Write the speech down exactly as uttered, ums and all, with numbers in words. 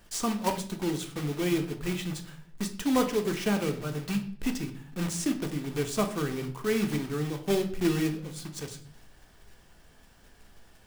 some obstacles from the way of the patients is too much overshadowed by the deep pity and sympathy with their suffering and craving during the whole period of successive.